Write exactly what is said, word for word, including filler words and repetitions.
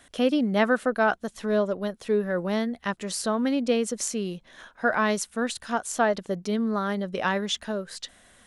Katie never forgot the thrill that went through her when, after so many days of sea, her eyes first caught sight of the dim line of the Irish coast.